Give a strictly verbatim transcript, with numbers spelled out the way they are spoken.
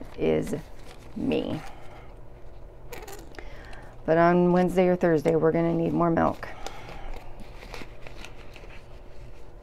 is me. But on Wednesday or Thursday, we're going to need more milk.